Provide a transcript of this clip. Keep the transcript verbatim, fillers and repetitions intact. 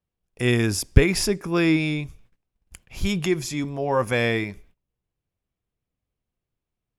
is basically he gives you more of a